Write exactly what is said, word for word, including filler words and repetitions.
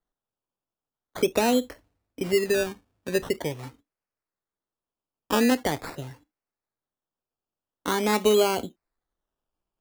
Читает Юлия Васюкова. Аннотация. Она была